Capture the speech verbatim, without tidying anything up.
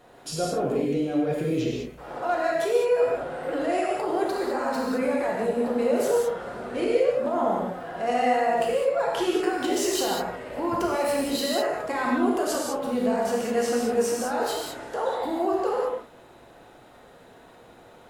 Desaproveitem a U F M G. Olha, aqui eu leio com muito cuidado o grego acadêmico mesmo. E, bom, é, que, aquilo que eu disse já, curtam o U F M G, tem muitas oportunidades aqui nessa universidade, então curtam.